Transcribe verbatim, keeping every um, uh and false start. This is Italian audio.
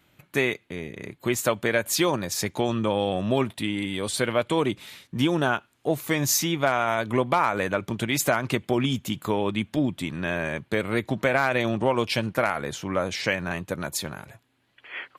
eh, questa operazione, secondo molti osservatori, di una offensiva globale dal punto di vista anche politico di Putin eh, per recuperare un ruolo centrale sulla scena internazionale?